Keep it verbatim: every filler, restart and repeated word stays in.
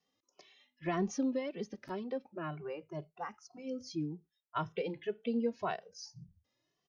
Ransomware is the kind of malware that blackmails you after encrypting your files.